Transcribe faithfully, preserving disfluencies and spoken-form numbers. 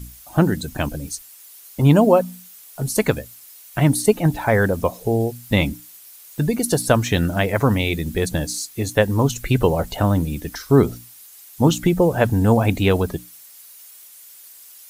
hundreds of companies. And you know what? I'm sick of it. I am sick and tired of the whole thing. The biggest assumption I ever made in business is that most people are telling me the truth. Most people have no idea what the